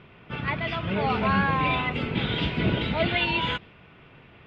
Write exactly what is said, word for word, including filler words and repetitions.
Ano lang po, um, always